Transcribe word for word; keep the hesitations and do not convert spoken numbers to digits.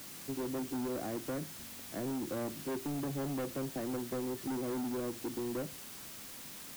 able to your iPad and uh, pressing the home button simultaneously while you are putting the